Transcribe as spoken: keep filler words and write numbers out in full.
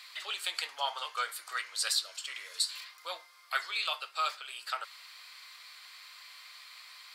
You're probably thinking, why am I not going for green with Zesty Lime Studios? Well, I really like the purpley kind of